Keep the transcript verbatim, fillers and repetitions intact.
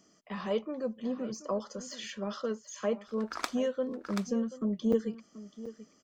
Erhalten geblieben ist auch das schwache Zeitwort "gieren" im Sinne von gierig.